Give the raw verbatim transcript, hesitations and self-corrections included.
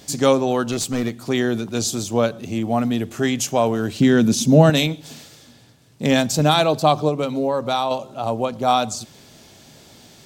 ago, the Lord just made it clear that this is what He wanted me to preach while we were here this morning. And tonight I'll talk a little bit more about uh, what God's